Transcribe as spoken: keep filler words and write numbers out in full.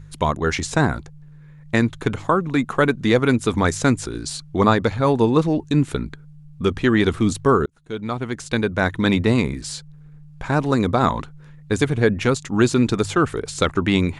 spot where she sat, and could hardly credit the evidence of my senses when I beheld a little infant, the period of whose birth could not have extended back many days, paddling about as if it had just risen to the surface after being